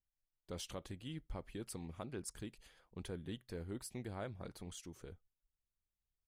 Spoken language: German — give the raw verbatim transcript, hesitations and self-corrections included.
Das Strategiepapier zum Handelskrieg unterliegt der höchsten Geheimhaltungsstufe.